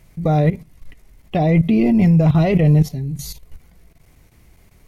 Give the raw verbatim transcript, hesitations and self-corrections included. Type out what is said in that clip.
by Titian in the High Renaissance.